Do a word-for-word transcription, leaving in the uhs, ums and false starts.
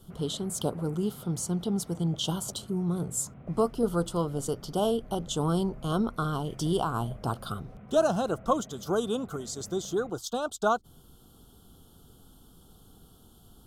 Patients get relief from symptoms within just two months. Book your virtual visit today at join midi dot com. Get ahead of postage rate increases this year with Stamps dot com.